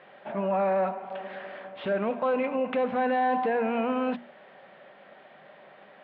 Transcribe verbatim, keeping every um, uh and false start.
سنقرئك فلا تنسى